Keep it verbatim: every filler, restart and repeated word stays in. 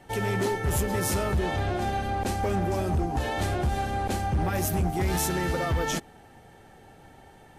que nem louco zumizando, panguando, mas ninguém se lembrava de